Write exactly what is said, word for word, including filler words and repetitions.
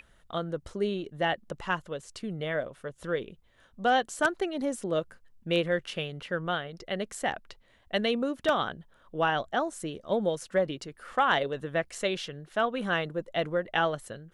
on the plea that the path was too narrow for three. But something in his look made her change her mind and accept, and they moved on, while Elsie, almost ready to cry with vexation, fell behind with Edward Allison,